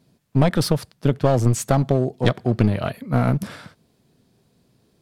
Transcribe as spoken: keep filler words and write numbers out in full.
Microsoft drukt wel zijn stempel op ja. OpenAI. Uh,